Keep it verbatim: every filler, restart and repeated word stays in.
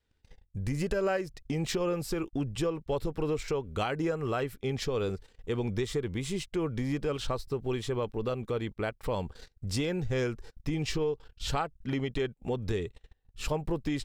digitalized ইন্স্যুরেন্সের উজ্জ্বল পথপ্রদর্শক guardian life insurance এবং দেশের বিশিষ্ট ডিজিটাল স্বাস্থ্য পরিষেবা প্রদানকারী প্ল্যাটফর্ম জেন হেলথ তিনশো ষাট লিমিটেড মধ্যে সম্প্রতি